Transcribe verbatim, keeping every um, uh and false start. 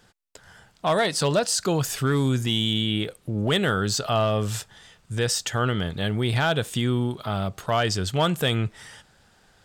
All right, so let's go through the winners of this tournament. And we had a few uh, prizes. One thing